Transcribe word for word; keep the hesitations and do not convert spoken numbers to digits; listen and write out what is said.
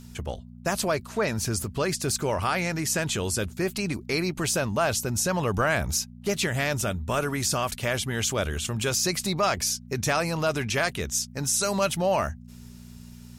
That's why Quince is the place to score high-end essentials at fifty to eighty percent less than similar brands. Get your hands on buttery soft cashmere sweaters from just sixty bucks, Italian leather jackets, and so much more.